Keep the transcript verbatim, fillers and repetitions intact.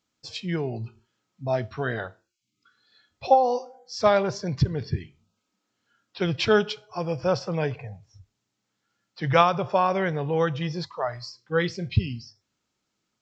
fueled by prayer. Paul, Silas, and Timothy, to the church of the Thessalonians, to God the Father and the Lord Jesus Christ, grace and peace